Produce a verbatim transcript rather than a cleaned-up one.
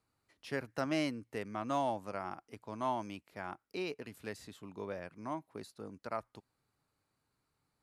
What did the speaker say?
Certamente manovra economica e riflessi sul governo, questo è un tratto